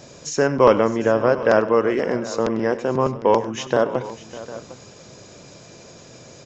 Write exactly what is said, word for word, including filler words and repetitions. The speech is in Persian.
سن بالا می‌رود درباره انسانیتمان باهوش‌تر و